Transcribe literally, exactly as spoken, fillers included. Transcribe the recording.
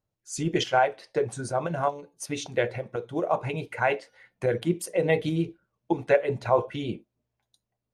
Sie beschreibt den Zusammenhang zwischen der Temperaturabhängigkeit der Gibbs-Energie und der Enthalpie.